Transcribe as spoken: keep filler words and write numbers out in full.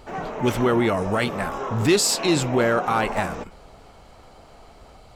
with where we are right now. This is where I am.